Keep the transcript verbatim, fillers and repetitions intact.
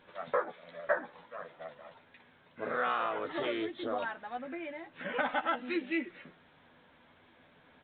Bravo, Ciccio! Guarda, vado bene? Sì, sì!